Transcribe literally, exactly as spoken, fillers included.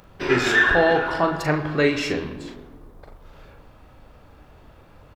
is called contemplation.